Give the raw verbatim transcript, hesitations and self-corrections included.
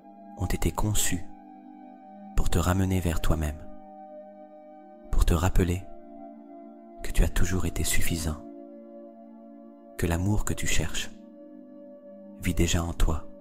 ont été conçus pour te ramener vers toi-même, pour te rappeler que tu as toujours été suffisant, que l'amour que tu cherches vit déjà en toi.